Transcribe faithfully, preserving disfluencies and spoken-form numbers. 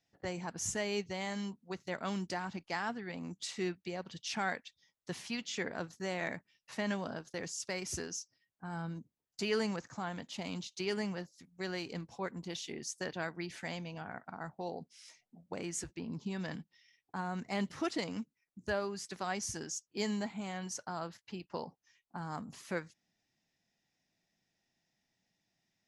They have a say then with their own data gathering to be able to chart the future of their whenua, of their spaces, um, dealing with climate change, dealing with really important issues that are reframing our, our whole ways of being human, um, and putting those devices in the hands of people um, for